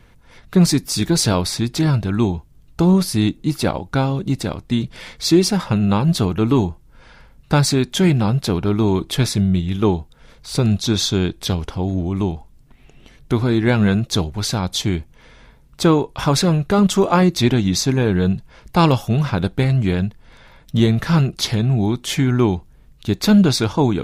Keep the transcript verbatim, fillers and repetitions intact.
更是几个小时这样的路，都是一脚高一脚低，是一些很难走的路。但是最难走的路却是迷路，甚至是走投无路，都会让人走不下去。就好像刚出埃及的以色列人，到了红海的边缘，眼看前无去路，也真的是后有